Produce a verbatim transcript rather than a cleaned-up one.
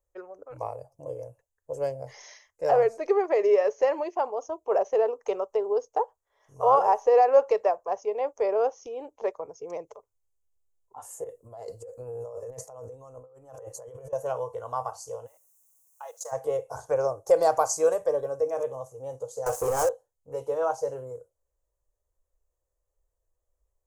del mundo. Vale, muy bien. Pues venga. A ver, ¿tú qué preferías? ¿Ser muy famoso por hacer algo que no te gusta? Vale. ¿O hacer algo que te apasione pero sin reconocimiento? Hacer, yo, no, en esta no tengo, no me voy ni a pensar. Yo prefiero hacer algo que no me apasione. O sea, que, perdón, que me apasione pero que no tenga reconocimiento. O sea, al final, ¿de qué me va a servir?